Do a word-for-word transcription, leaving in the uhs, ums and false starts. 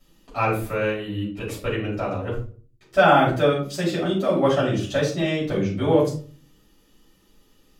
alfę i eksperymentala, nie? Tak, to w sensie oni to ogłaszali już wcześniej, to już było